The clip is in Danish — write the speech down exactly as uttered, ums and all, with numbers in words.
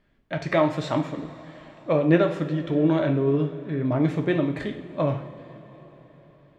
er til gavn for samfundet. Og netop fordi droner er noget, mange forbinder med krig, og